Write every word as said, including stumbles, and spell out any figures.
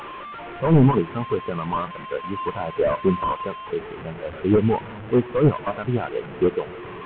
总理莫里森会见了墨尔本的医护代表，并保证会实现在十月末为所有澳大利亚人接种。